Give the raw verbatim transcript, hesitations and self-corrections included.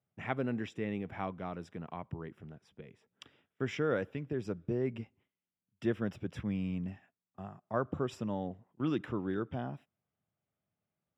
have an understanding of how God is going to operate from that space. For sure. I think there's a big difference between uh, our personal, really career path